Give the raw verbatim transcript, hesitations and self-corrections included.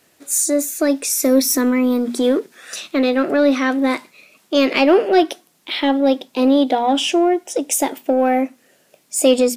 It's just like so summery and cute, and I don't really have that. And I don't like have like any doll shorts except for Sage's